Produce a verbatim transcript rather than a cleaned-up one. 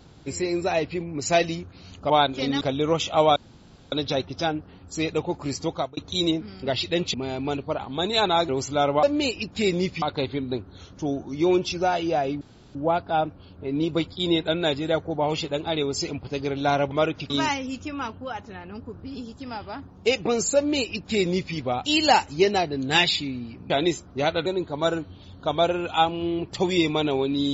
sai in za a yi fim misali kamar in kalli Rush Hour na Jackie Chan sai ya dauko Christopher baki ne gashi dan ci manufar amma ni ana ga wasu Laraba me ike nufi aka fim din to yawanci za a iya yi waka ni baki ne dan Najeriya ko Bahaushe dan Arewa sai in fita garin Laraba marki ba hikima ko a tunanin ku bi hikima ba eh ban san me ike nufi ba ila yana da nashi Chinese ya hada ganin kamar kamar an tauye mana wani